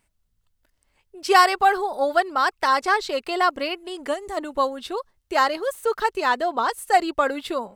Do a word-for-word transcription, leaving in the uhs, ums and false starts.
જ્યારે પણ હું ઓવનમાં તાજા શેકેલા બ્રેડની ગંધ અનુભવું છું, ત્યારે હું સુખદ યાદોમાં સરી પડું છું.